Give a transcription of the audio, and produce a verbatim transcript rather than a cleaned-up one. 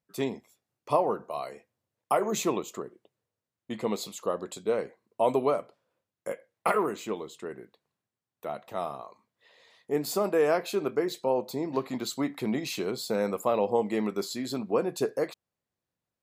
thirteenth, powered by Irish Illustrated. Become a subscriber today on the web at irish illustrated dot com. In Sunday action, the baseball team looking to sweep Canisius, and the final home game of the season went into extra